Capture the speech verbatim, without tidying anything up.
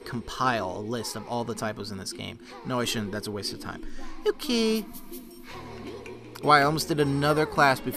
compile a list of all the typos in this game. No, I shouldn't. That's a waste of time. Okay. Wow, I almost did another class before.